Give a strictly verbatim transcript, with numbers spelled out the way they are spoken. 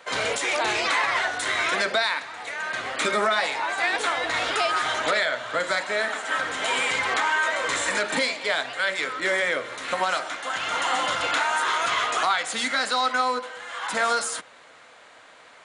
In the back. To the right. Where? Right back there? In the pink, yeah, right here. Yo, yo, yo. Come on up. Alright, so you guys all know Taylor Swift.